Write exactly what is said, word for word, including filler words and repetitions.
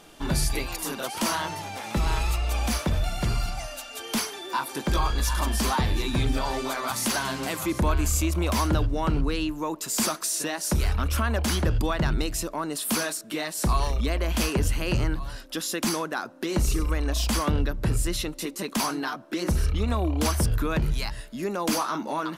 I'ma stick to the plan. After darkness comes light, yeah, you know where I stand. Everybody sees me on the one-way road to success. Yeah. I'm trying to be the boy that makes it on his first guess. Oh. Yeah, the haters hating, just ignore that biz. You're in a stronger position to take on that biz. You know what's good, yeah. You know what I'm on.